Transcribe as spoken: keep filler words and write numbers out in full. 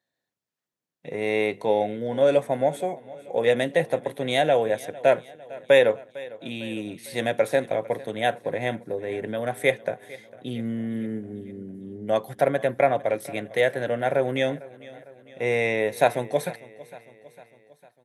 Eh, con uno de los famosos, obviamente esta oportunidad la voy a aceptar, pero, y si se me presenta la oportunidad, por ejemplo, de irme a una fiesta y mm, no acostarme temprano para el siguiente día tener una reunión, eh, o sea, son cosas